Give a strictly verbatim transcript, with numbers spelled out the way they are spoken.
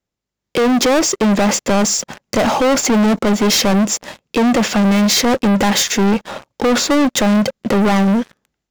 Angels investors that hold senior positions in the financial industry also joined the round.